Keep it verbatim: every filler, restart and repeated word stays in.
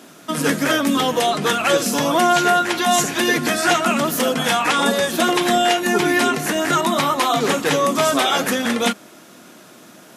ذكر مضى بالعز والامجاد في كل عصر يا عايش الغالي ويحسن الله خذوا بنات